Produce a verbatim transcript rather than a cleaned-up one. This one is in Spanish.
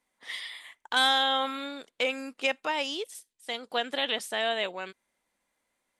Am, ¿en qué país se encuentra el estadio de Wembley?